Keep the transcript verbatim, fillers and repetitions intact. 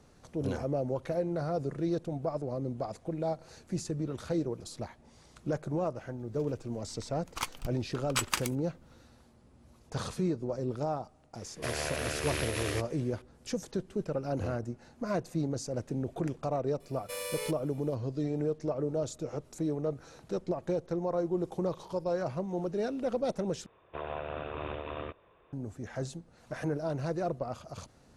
خطوط نعم. الأمام، وكأنها ذرية بعضها من بعض، كلها في سبيل الخير والإصلاح. لكن واضح أنه دولة المؤسسات، الانشغال بالتنمية، تخفيض وإلغاء الأصوات الغوغائية. شفت التويتر الآن هادي، ما عاد في مسألة أنه كل قرار يطلع يطلع له مناهضين ويطلع له ناس تحط فيه وتطلع قيادة المرأة يقول لك هناك قضايا أهم ومدري الرغبات المشروع. أنه في حزم. إحنا الآن هذه أربع أخ